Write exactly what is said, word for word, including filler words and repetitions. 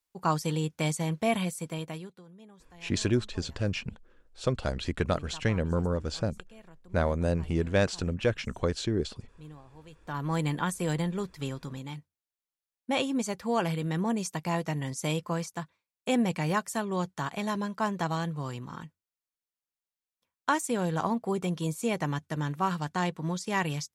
She seduced his attention. Sometimes he could not restrain a murmur of assent. Now and then he advanced an objection quite seriously. Me ihmiset huolehdimme monista käytännön seikoista, emmekä jaksa luottaa elämän kantavaan voimaan. Asioilla on kuitenkin sietämättömän vahva taipumus järjestyä.